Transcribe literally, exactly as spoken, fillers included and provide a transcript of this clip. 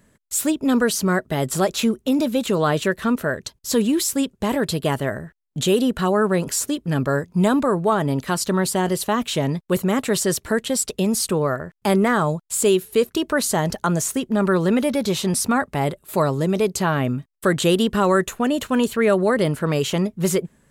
Sleep Number Smart Beds let you individualize your comfort so you sleep better together. J D Power ranks Sleep Number number one in customer satisfaction with mattresses purchased in-store. And now, save fifty percent on the Sleep Number Limited Edition Smart Bed for a limited time. For J D Power twenty twenty-three award information, visit